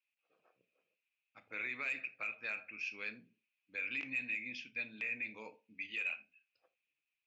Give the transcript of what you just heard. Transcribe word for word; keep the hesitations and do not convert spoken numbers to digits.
Aperribaik parte hartu zuen Berlinen egin zuten lehenengo bileran.